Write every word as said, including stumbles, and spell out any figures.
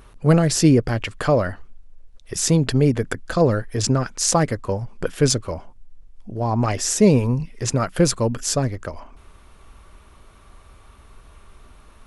When I see a patch of color, it seemed to me that the color is not psychical but physical, while my seeing is not physical but psychical.